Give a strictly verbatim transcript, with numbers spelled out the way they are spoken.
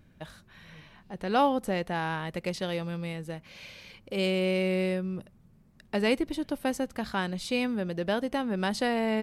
אתה לא רוצה את, ה, את הקשר היומיומי הזה. אז הייתי פשוט תופסת ככה אנשים ומדברת איתם, ומה ש,